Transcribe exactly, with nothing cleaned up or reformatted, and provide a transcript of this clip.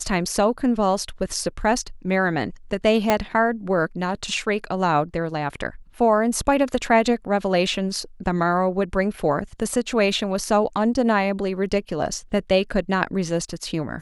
time so convulsed with suppressed merriment that they had hard work not to shriek aloud their laughter. For, in spite of the tragic revelations the morrow would bring forth, the situation was so undeniably ridiculous that they could not resist its humor.